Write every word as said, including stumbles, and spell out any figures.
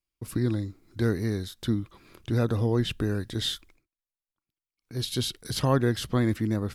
feeling there is to to have the Holy Spirit. Just it's just it's hard to explain if you never